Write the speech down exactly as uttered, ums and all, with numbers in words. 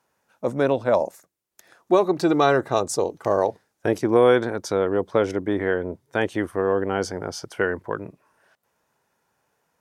of mental health. Welcome to the Minor Consult, Carl. Thank you, Lloyd. It's a real pleasure to be here, and thank you for organizing this. It's very important.